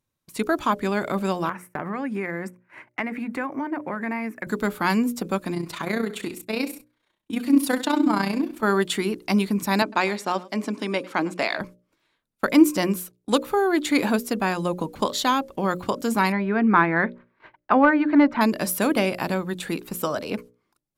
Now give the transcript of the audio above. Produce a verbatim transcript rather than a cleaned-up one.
super popular over the last several years. And if you don't want to organize a group of friends to book an entire retreat space, you can search online for a retreat and you can sign up by yourself and simply make friends there. For instance, look for a retreat hosted by a local quilt shop or a quilt designer you admire, or you can attend a sew day at a retreat facility.